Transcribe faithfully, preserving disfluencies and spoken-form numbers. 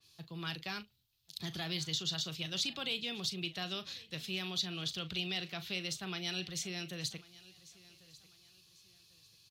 la comarca a través de sus asociados. Y por ello hemos invitado, decíamos, a nuestro primer café de esta mañana, el presidente de este